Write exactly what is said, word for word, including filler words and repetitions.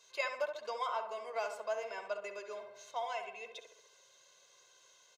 chamber 'ਚ ਦੋਵਾਂ ਆਗੂਆਂ ਨੂੰ ਰਾਜ ਸਭਾ ਦੇ ਮੈਂਬਰ ਦੇ ਵਜੋਂ ਸਹੁੰ ਹੈ ਜਿਹੜੀ ਉਹ